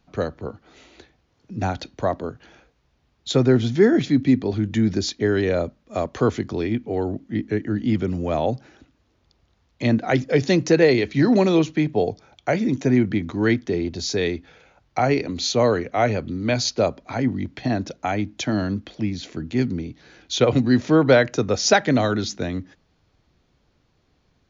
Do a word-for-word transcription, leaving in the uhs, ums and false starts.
proper, not proper. So there's very few people who do this area uh, perfectly or, or even well. And I, I think today, if you're one of those people, I think today would be a great day to say, I am sorry, I have messed up, I repent, I turn, please forgive me. So refer back to the second hardest thing,